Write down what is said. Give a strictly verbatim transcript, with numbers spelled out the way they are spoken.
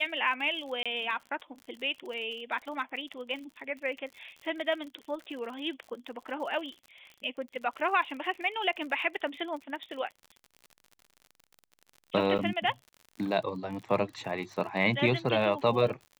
يعمل اعمال ويعفرتهم في البيت ويبعت لهم عفاريت وجن وحاجات زي كده. الفيلم ده من طفولتي ورهيب، كنت بكرهه قوي، يعني كنت بكرهه عشان بخاف منه لكن بحب تمثيلهم في نفس الوقت. شفت أه الفيلم ده؟ لا والله ما اتفرجتش عليه الصراحة. يعني انت لازم يسرا تشوفه. يعتبر